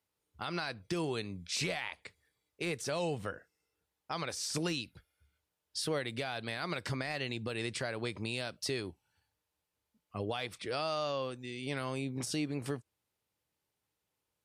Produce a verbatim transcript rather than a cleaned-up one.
I'm not doing jack. It's over. I'm going to sleep. Swear to God, man. I'm going to come at anybody that try to wake me up, too. A wife, oh, you know, you've been sleeping for